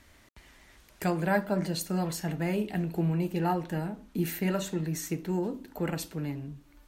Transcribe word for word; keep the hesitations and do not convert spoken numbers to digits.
Caldrà que el gestor del servei en comuniqui l'alta i fer la sol·licitud corresponent.